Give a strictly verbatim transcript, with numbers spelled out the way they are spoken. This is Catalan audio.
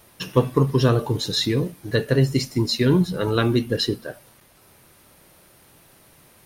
Es pot proposar la concessió de tres distincions en l'àmbit de ciutat.